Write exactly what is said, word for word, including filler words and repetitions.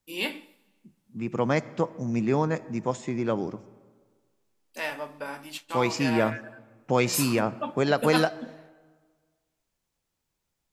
Sì? Vi prometto un milione di posti di lavoro. Eh, vabbè, diciamo che... Poesia, poesia, Esatto. quella, quella,